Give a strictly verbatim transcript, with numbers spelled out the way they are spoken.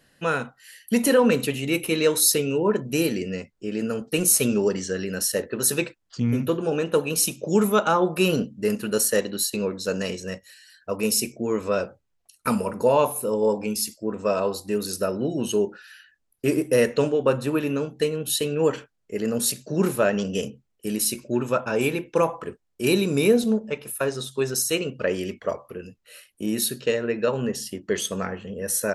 uma... Literalmente, eu diria que ele é o senhor dele, né? Ele não tem senhores ali na série, porque você vê que em Sim, todo momento alguém se curva a alguém dentro da série do Senhor dos Anéis, né? Alguém se curva a Morgoth, ou alguém se curva aos deuses da luz, ou... e- é, Tom Bombadil, ele não tem um senhor, ele não se curva a ninguém, ele se curva a ele próprio. Ele mesmo é que faz as coisas serem para ele próprio, né? E isso que é legal nesse personagem, essa